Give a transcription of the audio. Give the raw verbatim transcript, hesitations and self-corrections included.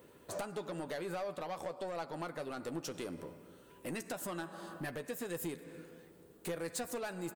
tanto como que habéis dado trabajo a toda la comarca durante mucho tiempo. En esta zona me apetece decir que rechazo la amnistía